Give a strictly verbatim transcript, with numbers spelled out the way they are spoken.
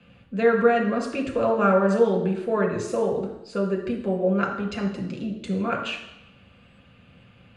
Their bread must be twelve hours old before it is sold, so that people will not be tempted to eat too much.